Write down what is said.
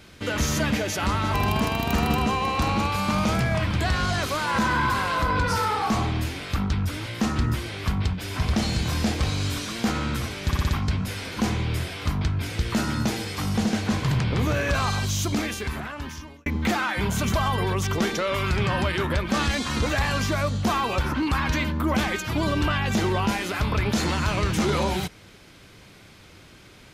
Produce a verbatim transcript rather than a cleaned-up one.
The circus are Gallifrey's! They are submissive and truly kind, such valorous creatures nowhere you can find. They'll show power, magic grace, will amaze your eyes and bring smile to your